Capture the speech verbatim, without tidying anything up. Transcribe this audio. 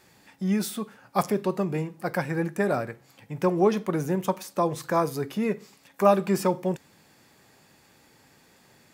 E isso afetou também a carreira literária. Então hoje, por exemplo, só para citar uns casos aqui, claro que esse é o ponto